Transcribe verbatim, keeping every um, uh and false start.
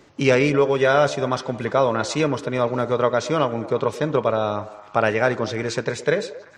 Y ahí luego ya ha sido más complicado. Aún así hemos tenido alguna que otra ocasión, algún que otro centro para, para llegar y conseguir ese tres tres.